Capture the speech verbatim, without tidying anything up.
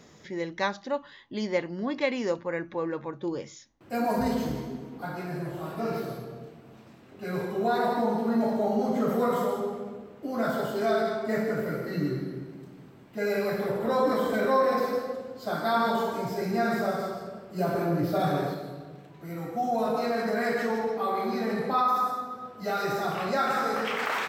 Fidel Castro, líder muy querido por el pueblo portugués. Hemos dicho a quienes nos analizan que los cubanos construimos con mucho esfuerzo una sociedad que es perfectible, que de nuestros propios errores sacamos enseñanzas y aprendizajes, pero Cuba tiene el derecho a vivir en paz y a desarrollarse